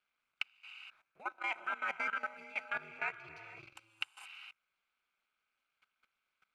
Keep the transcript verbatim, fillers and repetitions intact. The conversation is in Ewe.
Woƒe amadede nye aŋgbaɖiɖi.